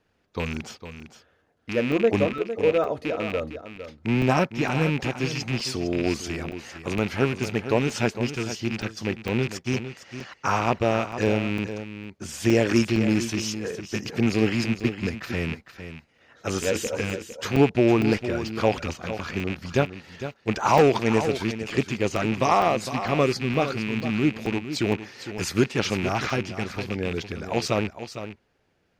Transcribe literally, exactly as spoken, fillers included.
Sonst. Ja, nur McDonald's oder auch die anderen? Na, die anderen tatsächlich nicht so sehr. Also mein Favorite ist McDonald's, heißt nicht, dass ich jeden Tag zu McDonald's gehe, aber ähm, sehr regelmäßig. Äh, ich bin so ein riesen Big Mac-Fan. Also es ist äh, turbo lecker. Ich brauche das einfach hin und wieder. Und auch, wenn jetzt natürlich die Kritiker sagen, was, wie kann man das nun machen? Und die Müllproduktion. Es wird ja schon nachhaltiger, das muss man ja an der Stelle auch sagen.